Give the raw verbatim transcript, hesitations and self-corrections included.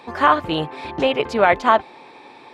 Coffee made it to our top